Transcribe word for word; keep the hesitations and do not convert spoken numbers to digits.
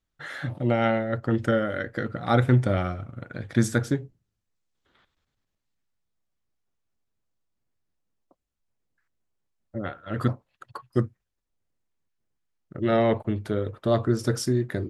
انا كنت ك- عارف انت كريزي تاكسي. انا كنت كنت انا كنت كنت بلعب كريزي تاكسي.